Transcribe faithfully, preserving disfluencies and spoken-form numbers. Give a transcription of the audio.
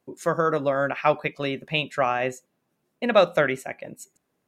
for her to learn how quickly the paint dries in about thirty seconds.